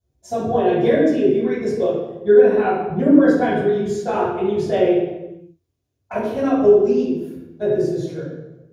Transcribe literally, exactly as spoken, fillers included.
Some point, I guarantee if you read this book, you're gonna have numerous times where you stop and you say, I cannot believe that this is true.